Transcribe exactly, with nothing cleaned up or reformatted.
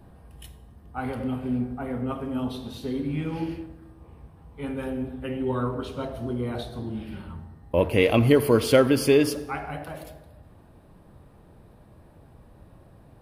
I have nothing, I have nothing else to say to you. And then, and you are respectfully asked to leave now. Okay, I'm here for services. I, I, I